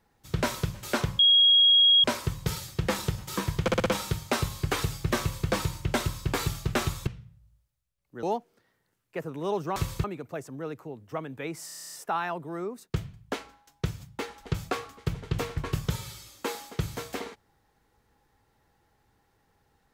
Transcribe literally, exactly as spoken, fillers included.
Really cool. Get to the little drum, you can play some really cool drum and bass style grooves.